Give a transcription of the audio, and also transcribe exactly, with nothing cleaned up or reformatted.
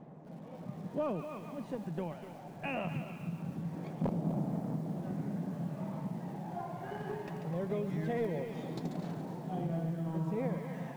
Whoa, let's shut the door. Ugh. And there goes the table. It's here.